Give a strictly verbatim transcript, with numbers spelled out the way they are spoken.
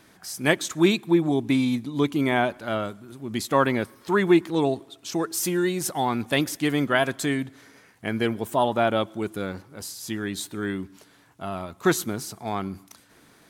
Next week, we will be looking at, uh, we'll be starting a three-week little short series on Thanksgiving, gratitude, and then we'll follow that up with a, a series through uh, Christmas on